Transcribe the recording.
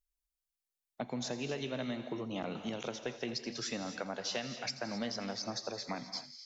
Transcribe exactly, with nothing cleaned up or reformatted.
Aconseguir l'alliberament colonial i el respecte institucional que mereixem està només en les nostres mans.